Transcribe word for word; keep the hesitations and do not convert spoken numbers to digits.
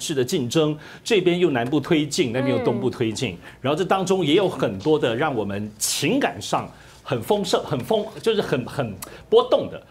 式的竞争，这边又南部推进，那边又东部推进，然后这当中也有很多的让我们情感上很丰盛、很丰，就是很很波动的。